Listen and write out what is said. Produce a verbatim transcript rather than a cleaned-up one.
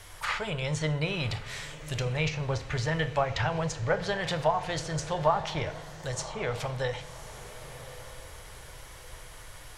Ukrainians in need. The donation was presented by Taiwan's representative office in Slovakia. Let's hear from the